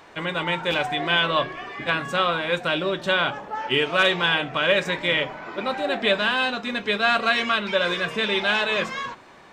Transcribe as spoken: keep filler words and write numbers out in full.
tremendamente lastimado, cansado de esta lucha. Y Rayman parece que pues, no tiene piedad, no tiene piedad Rayman de la dinastía Linares.